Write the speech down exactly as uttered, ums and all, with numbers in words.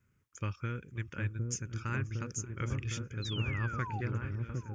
Wache nimmt einen zentralen Platz im öffentlichen Personennahverkehr ein.